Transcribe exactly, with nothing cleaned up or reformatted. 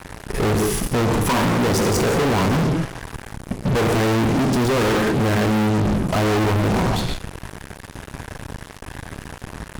if they fine, yes, that's step one. But if I eat dessert, then I will win the loss.